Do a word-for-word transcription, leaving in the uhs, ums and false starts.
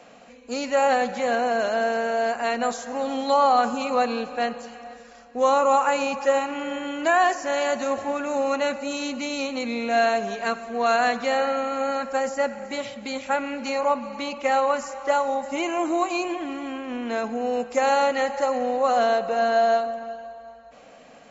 إذا جاء نصر الله والفتح ورأيت الناس يدخلون في دين الله أفواجا فسبح بحمد ربك واستغفره إنه كان توابا.